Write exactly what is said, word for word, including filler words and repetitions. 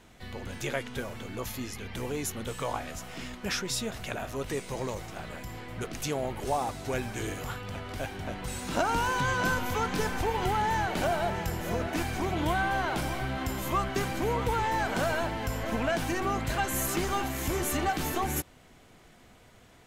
pour le directeur de l'office de tourisme de Corrèze. Mais je suis sûr qu'elle a voté pour l'autre, là, le, le petit Hongrois à poil dur. Ah, votez pour moi, votez pour moi, votez pour moi, pour la démocratie, refusez l'absence.